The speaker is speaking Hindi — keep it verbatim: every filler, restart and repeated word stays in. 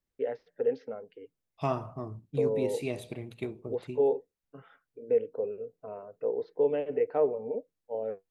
कि एस्पिरेंट्स नाम की। हाँ हाँ, तो यूपीएससी एस्पिरेंट के ऊपर थी। उसको बिल्कुल हाँ, तो उसको मैं देखा हुआ हूँ। और